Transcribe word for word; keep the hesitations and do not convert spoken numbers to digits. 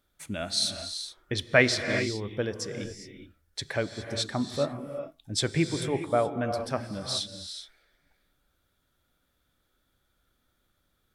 is basically your ability to cope with discomfort. And so people talk about mental toughness